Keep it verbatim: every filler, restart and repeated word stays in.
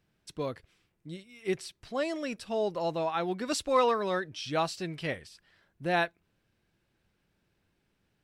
book, it's plainly told, although I will give a spoiler alert just in case, that